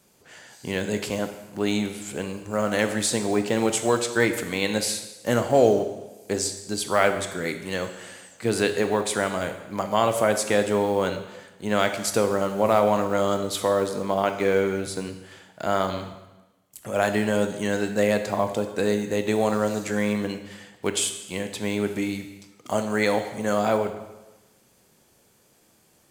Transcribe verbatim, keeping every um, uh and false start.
You know, they can't leave and run every single weekend, which works great for me. And this, in a whole, is this ride was great, you know, because it, it works around my, my modified schedule, and, you know, I can still run what I want to run as far as the mod goes. And um, but I do know, you know, that they had talked like they, they do want to run the Dream, and which, you know, to me would be unreal. You know, I would